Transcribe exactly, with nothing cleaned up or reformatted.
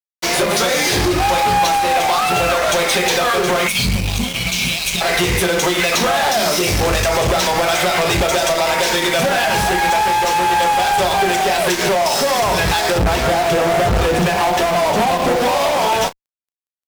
I get to the green and crash. She ain't born in no rapper when I trap, I leave a rapper like I got big in the past. Bringing that thing up, bringing it back off to the gas they crawl. And I go like that, little rapper, it's now gone off the wall.